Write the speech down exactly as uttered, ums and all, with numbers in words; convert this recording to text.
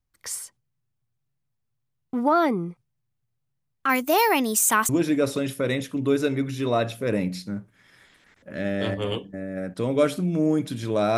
One. Are there any sausages? Duas ligações diferentes com dois amigos de lá diferentes, né? É, uhum. é, então eu gosto muito de lá.